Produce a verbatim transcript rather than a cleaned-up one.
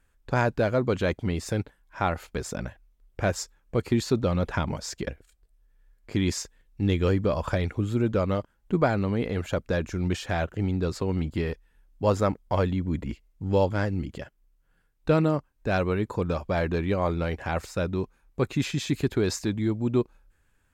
تا حداقل با جک میسن حرف بزنن. پس با کریس و دانا تماس گرفت. کریس نگاهی به آخرین حضور دانا تو برنامه امشب در جنوب شرقی میندازه و میگه بازم عالی بودی، واقعا میگم. دانا درباره کلاهبرداری آنلاین حرف زد و با کشیشی که تو استودیو بود و